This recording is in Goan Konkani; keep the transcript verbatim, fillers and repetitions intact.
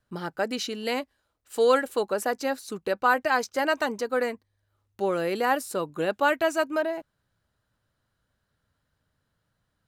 म्हाका दिशिल्लें फोर्ड फोकसाचे सुटे पार्ट आसचे ना तांचेकडेन. पळयल्यार सगळे पार्ट आसात मरे!